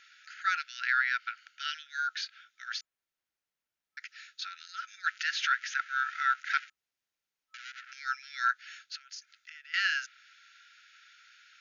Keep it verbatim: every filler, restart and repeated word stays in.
incredible area up at Bottle Works, over so a lot more districts that were are cut more and more. So it's it is